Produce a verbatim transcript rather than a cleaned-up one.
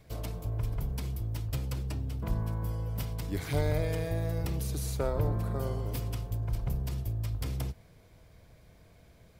Your hands are so cold.